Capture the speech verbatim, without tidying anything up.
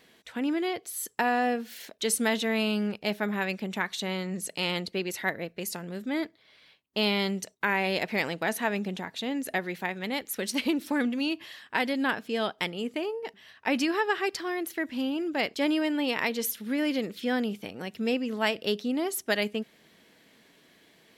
twenty minutes of just measuring if I'm having contractions and baby's heart rate based on movement. And I apparently was having contractions every five minutes, which they informed me. I did not feel anything. I do have a high tolerance for pain, but genuinely, I just really didn't feel anything. Like maybe light achiness, but I think